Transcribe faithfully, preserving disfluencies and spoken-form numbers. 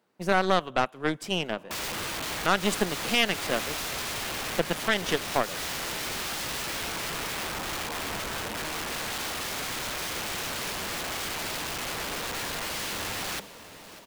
things that I love about the routine of it. Not just the mechanics of it, but the friendship part of it.